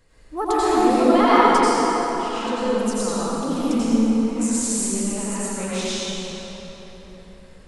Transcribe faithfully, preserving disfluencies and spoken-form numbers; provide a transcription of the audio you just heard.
What are you about?